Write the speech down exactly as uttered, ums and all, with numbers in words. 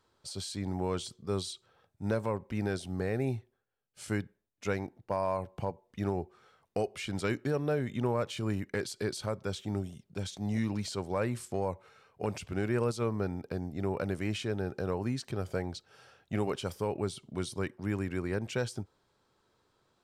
the scene was there's never been as many food, drink, bar, pub, you know, options out there now. You know, actually, it's it's had this, you know, this new lease of life for entrepreneurialism and, and you know, innovation and, and all these kind of things, you know, which I thought was was like really, really interesting.